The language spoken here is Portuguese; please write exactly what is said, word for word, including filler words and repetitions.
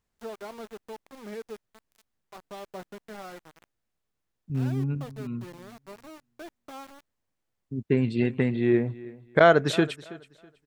jogar, mas eu tô com medo de passar bastante raiva. Hum, Mas fazer o quê, né? Vamos testar, né? entendi, entendi. Cara, deixa eu te